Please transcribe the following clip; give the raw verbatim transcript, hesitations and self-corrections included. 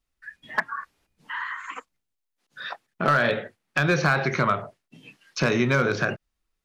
All right. And this had to come up. Tell you know this had